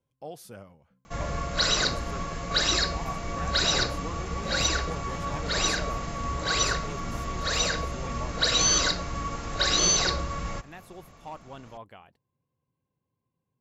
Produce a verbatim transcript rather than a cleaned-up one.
Also, and that's all for part one of our guide.